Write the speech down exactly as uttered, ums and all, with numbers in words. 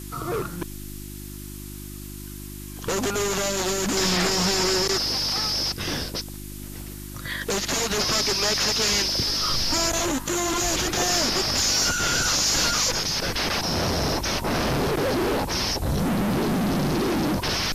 Let's kill this fucking Mexican. Oh, kill Mexican!